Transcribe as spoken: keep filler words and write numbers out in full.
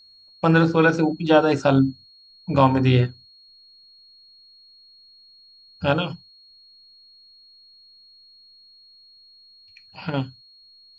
पंद्रह सोलह से ऊपर ज्यादा इस साल गांव में दिए हैं। है ना। हाँ।